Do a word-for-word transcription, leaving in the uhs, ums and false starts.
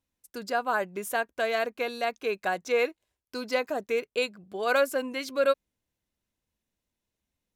तुज्या वाडदिसाक तयार केल्ल्या केकाचेर तुजेखातीर एक बरो संदेश बरोव.